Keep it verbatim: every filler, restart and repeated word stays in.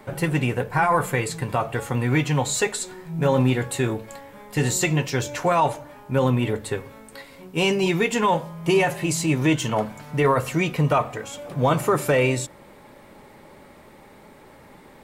Activity that power phase conductor from the original six millimeter tube to the Signature's twelve millimeter tube. In the original D F P C original, there are three conductors, one for phase,